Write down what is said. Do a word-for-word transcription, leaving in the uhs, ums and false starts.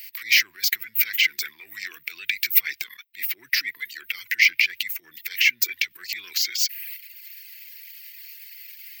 increase your risk of infections and lower your ability to fight them. Before treatment, your doctor should check you for infections and tuberculosis.